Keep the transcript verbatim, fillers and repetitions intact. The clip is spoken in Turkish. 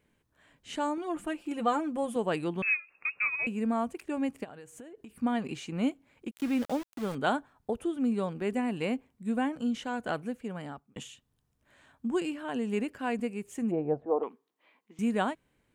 Şanlıurfa-Hilvan-Bozova yolunun yirmi altı kilometre arası ikmal işini iki bin on yılında otuz milyon bedelle Güven İnşaat adlı firma yapmış. Bu ihaleleri kayda geçsin diye yazıyorum. Zira